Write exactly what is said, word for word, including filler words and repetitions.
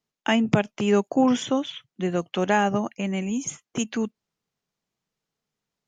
Ha impartido cursos de doctorado en el Institut